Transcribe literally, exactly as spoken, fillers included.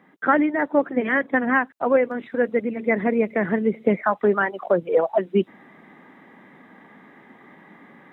خالی ناکۆکنەیان تەنها ئەوەی مەشهورە دەبی لەگەر هەر یەکە هەر لیستێک هاوپەیمانی خۆی هەیە و حەزبی